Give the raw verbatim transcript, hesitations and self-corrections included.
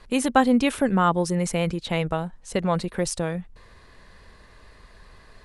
"These are but indifferent marbles in this antechamber," said Monte Cristo.